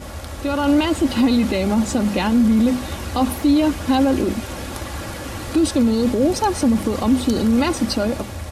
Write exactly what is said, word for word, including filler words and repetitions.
Det var der en masse dejlige damer, som gerne ville, og fire har valgt ud. Du skal møde Rosa, som har fået omsyet en masse tøj og